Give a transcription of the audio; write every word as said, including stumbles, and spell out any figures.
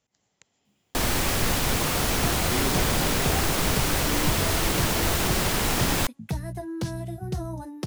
固まるのは